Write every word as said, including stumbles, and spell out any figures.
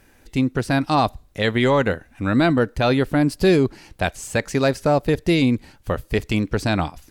fifteen percent off every order. And remember, tell your friends too. That's Sexy Lifestyle fifteen for fifteen percent off.